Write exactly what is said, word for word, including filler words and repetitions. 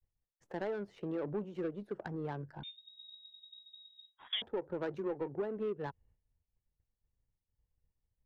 starając się nie obudzić rodziców ani Janka. Światło prowadziło go głębiej w las.